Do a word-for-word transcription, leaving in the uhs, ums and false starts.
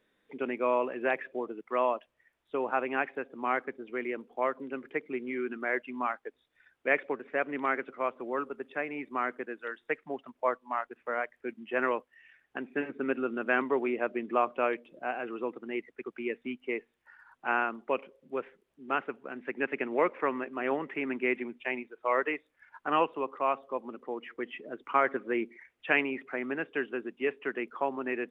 Donegal is exported abroad. So having access to markets is really important, and particularly new and emerging markets. We export to seventy markets across the world, but the Chinese market is our sixth most important market for agri-food in general. And since the middle of November, we have been blocked out uh, as a result of an atypical B S E case. Um, but with massive and significant work from my own team engaging with Chinese authorities, and also a cross-government approach, which as part of the Chinese Prime Minister's visit yesterday culminated